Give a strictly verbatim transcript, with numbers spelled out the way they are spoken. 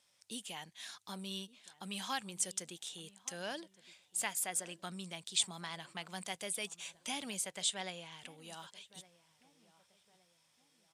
Igen, ami, ami harmincötödik héttől száz százalékban minden kismamának megvan, tehát ez egy természetes velejárója.